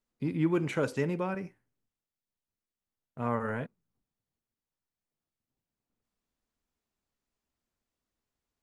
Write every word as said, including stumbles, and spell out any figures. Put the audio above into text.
You, you wouldn't trust anybody? All right.